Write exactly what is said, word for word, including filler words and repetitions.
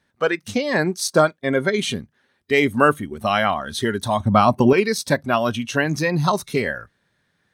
but it can stunt innovation. Dave Murphy with I R is here to talk about the latest technology trends in healthcare.